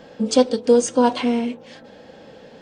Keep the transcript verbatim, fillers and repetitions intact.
ចិត្តទទួលស្គាល់ថា